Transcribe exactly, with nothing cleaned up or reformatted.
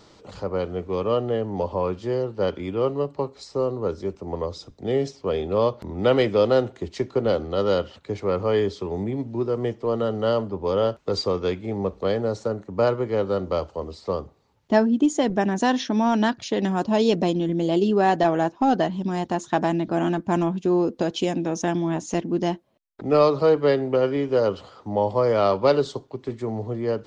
خبرنگاران مهاجر در ایران و پاکستان وضعیت مناسب نیست و اینا نمیدانند که چه کنند، نه در کشورهای سومی بوده میتوانند، نه هم دوباره به سادگی مطمئن هستند که بر بگردند به افغانستان. توحیدی صاحب، به نظر شما نقش نهادهای بین المللی و دولت‌ها در حمایت از خبرنگاران پناهجو تا چه اندازه موثر بوده؟ نهادهای بین المللی در ماه‌های اول سقوط جمهوریت